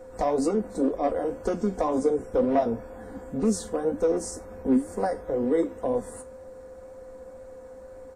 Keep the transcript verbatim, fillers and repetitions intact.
thousand to around thirty thousand per month. These rentals reflect a rate of